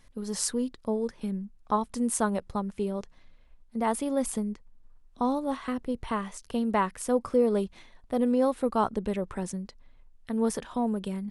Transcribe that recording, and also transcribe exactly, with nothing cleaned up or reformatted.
It was a sweet old hymn, often sung at Plumfield, and as he listened, all the happy past came back so clearly that Emil forgot the bitter present, and was at home again,